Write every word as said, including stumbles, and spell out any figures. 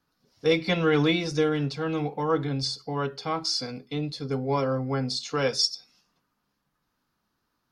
They can release their internal organs or a toxin into the water when stressed.